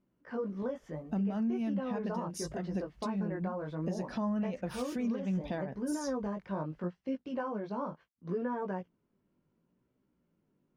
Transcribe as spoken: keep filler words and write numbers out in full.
Code LISTEN to Among get fifty dollars the off your purchase of, of five hundred dollars or more. Is a colony That's of free living parrots. Blue Nile dot com for fifty dollars off. Blue Nile dot com